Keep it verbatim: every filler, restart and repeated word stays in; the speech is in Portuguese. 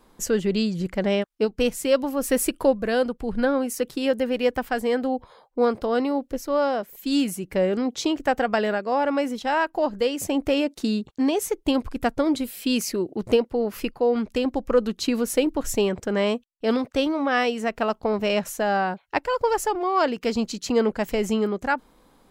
pessoa jurídica, né? Eu percebo você se cobrando por, não, isso aqui eu deveria estar fazendo o Antônio pessoa física, eu não tinha que estar trabalhando agora, mas já acordei e sentei aqui. Nesse tempo que está tão difícil, o tempo ficou um tempo produtivo cem por cento, né? Eu não tenho mais aquela conversa, aquela conversa mole que a gente tinha no cafezinho no trabalho.